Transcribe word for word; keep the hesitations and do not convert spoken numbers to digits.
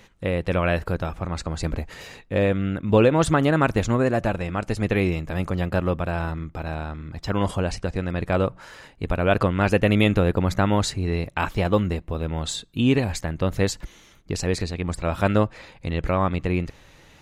Eh, te lo agradezco de todas formas, como siempre. Eh, volvemos mañana martes, nueve de la tarde, martes Mi Trading, también con Giancarlo para, para echar un ojo a la situación de mercado y para hablar con más detenimiento de cómo estamos y de hacia dónde podemos ir. Hasta entonces, ya sabéis que seguimos trabajando en el programa Mi Trading.